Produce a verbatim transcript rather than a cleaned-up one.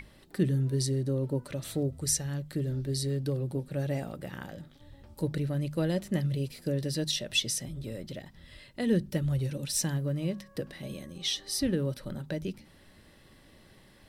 Különböző dolgokra fókuszál, különböző dolgokra reagál. Kopriva Nikolett nemrég költözött Sepsiszentgyörgyre. Előtte Magyarországon élt, több helyen is. Szülőotthona pedig